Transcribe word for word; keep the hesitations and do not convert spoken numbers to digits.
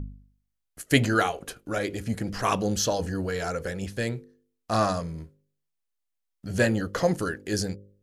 figure out, right? If you can problem solve your way out of anything, um, then your comfort isn't